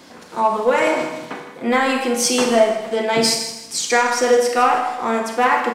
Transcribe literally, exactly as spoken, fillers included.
all the way. And now you can see that the nice straps that it's got on its back.